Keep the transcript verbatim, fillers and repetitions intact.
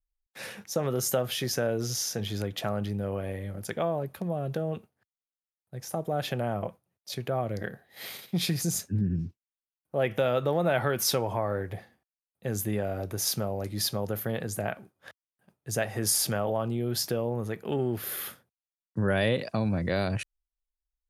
some of the stuff she says, and she's like challenging the way. It's like, oh, like come on, don't like stop lashing out. It's your daughter. She's mm-hmm. like the the one that hurts so hard is the uh the smell. Like you smell different. Is that is that his smell on you still? It's like oof. Right. Oh my gosh.